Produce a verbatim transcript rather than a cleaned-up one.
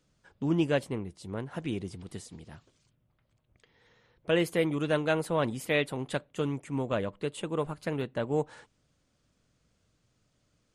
논의가 진행됐지만 합의에 이르지 못했습니다. 팔레스타인 요르단강 서안 이스라엘 정착존 규모가 역대 최고로 확장됐다고